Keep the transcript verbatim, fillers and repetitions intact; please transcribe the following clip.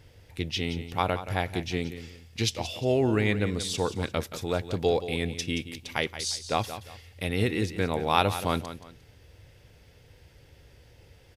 packaging, product packaging, just a whole random assortment of collectible antique type stuff. And it has been a lot of fun.